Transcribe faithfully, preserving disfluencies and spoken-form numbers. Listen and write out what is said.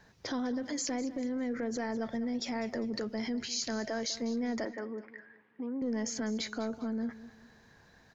تا حالا پسری بهم ابراز علاقه نکرده بود و بهم پیشنهاد آشنایی نداده بود. نمیدونستم چی کار کنم.